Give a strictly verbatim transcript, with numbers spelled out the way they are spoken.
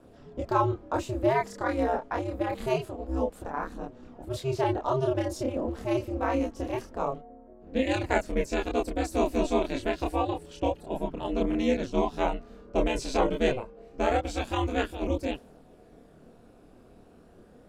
Je kan, als je werkt, kan je aan je werkgever om hulp vragen. Of misschien zijn er andere mensen in je omgeving waar je terecht kan. De eerlijkheid gebied zeggen dat er best wel veel zorg is weggevallen of gestopt of op een andere manier is doorgaan dan mensen zouden willen. Daar hebben ze gaandeweg een route in